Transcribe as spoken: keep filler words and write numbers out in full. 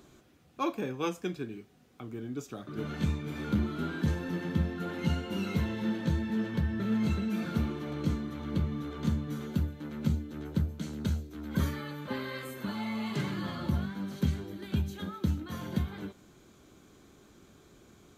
Okay, let's continue. I'm getting distracted.